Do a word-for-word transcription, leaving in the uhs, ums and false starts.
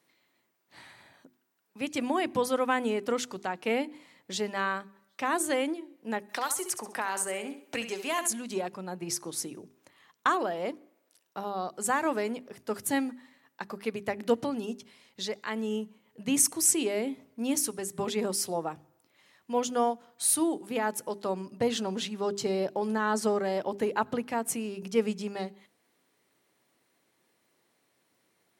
Viete, moje pozorovanie je trošku také, že na kázeň, na klasickú kázeň príde viac ľudí ako na diskusiu. Ale uh, zároveň to chcem ako keby tak doplniť, že ani diskusie nie sú bez Božieho slova. Možno sú viac o tom bežnom živote, o názore, o tej aplikácii, kde vidíme